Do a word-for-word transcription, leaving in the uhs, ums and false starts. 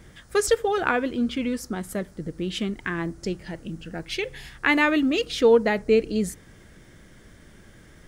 First of all, I will introduce myself to the patient and take her introduction, and I will make sure that there is